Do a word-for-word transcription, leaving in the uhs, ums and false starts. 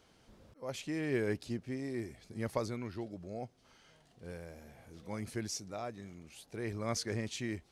Eu acho que a equipe ia fazendo um jogo bom, é, com infelicidade, nos três lances que a gente